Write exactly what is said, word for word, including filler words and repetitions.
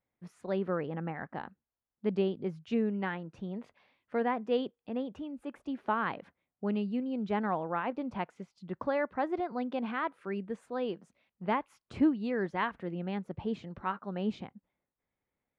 slavery in America. The date is June nineteenth. For that date, in eighteen sixty-five, when a Union general arrived in Texas to declare President Lincoln had freed the slaves. That's two years after the Emancipation Proclamation.